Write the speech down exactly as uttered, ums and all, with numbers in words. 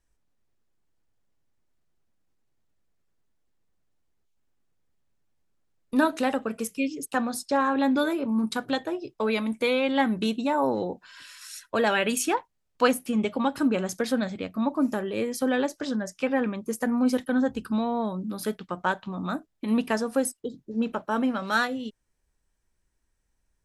No, claro, porque es que estamos ya hablando de mucha plata y obviamente la envidia o, o la avaricia, pues tiende como a cambiar las personas. Sería como contarle solo a las personas que realmente están muy cercanos a ti, como, no sé, tu papá, tu mamá. En mi caso fue mi papá, mi mamá.